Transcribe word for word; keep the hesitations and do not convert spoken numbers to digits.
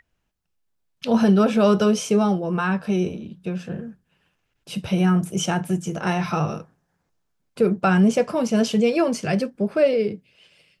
我很多时候都希望我妈可以就是去培养一下自己的爱好，就把那些空闲的时间用起来，就不会